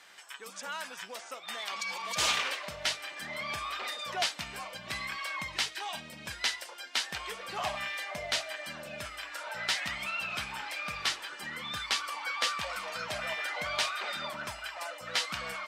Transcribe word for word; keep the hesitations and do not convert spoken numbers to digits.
Your time is what's up now. Let's go. Get the call. Get the call.